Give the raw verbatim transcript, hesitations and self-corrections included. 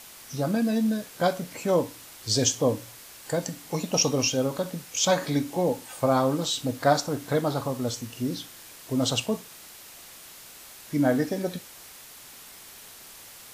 για μένα είναι κάτι πιο ζεστό. Κάτι όχι τόσο δροσερό, κάτι σαν γλυκό φράουλας με κάστρο και κρέμα ζαχαροπλαστικής, που να σας πω την αλήθεια είναι ότι